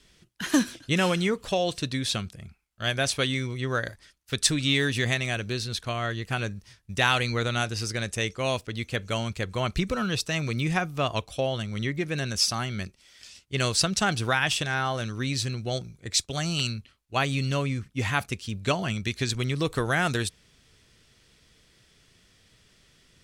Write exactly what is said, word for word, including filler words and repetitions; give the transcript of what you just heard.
You know, when you're called to do something, right? That's why you you were, for two years, you're handing out a business card. You're kind of doubting whether or not this is going to take off, but you kept going, kept going. People don't understand when you have a, a calling, when you're given an assignment, you know, sometimes rationale and reason won't explain why you know you, you have to keep going. Because when you look around, there's